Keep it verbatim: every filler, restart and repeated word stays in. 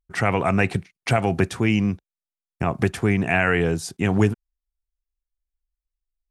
travel, and they could travel between, you know, between areas, you know, with